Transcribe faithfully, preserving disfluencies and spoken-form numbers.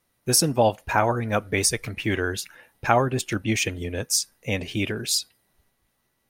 This involved powering up basic computers, power distribution units, and heaters.